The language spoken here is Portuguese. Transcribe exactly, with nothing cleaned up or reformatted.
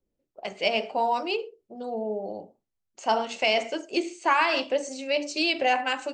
É, come no salão de festas e sai pra se divertir, pra armar